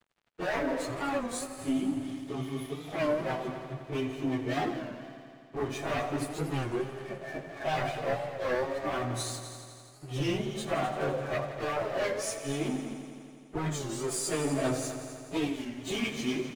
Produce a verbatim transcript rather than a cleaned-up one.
T, this is the power that makes you again, which happens to be the hash of L times G traffic capital X G, which is the same as H G G,